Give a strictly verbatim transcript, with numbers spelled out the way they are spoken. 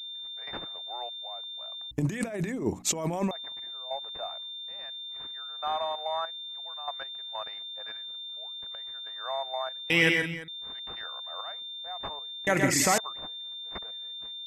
based in the World Wide Web. Indeed I do. So I'm on my computer all the time. And if you're not online, you're not making money, and it is important to make sure that you're online and, and secure. Am I right? Absolutely. You gotta, you gotta be cyber safe.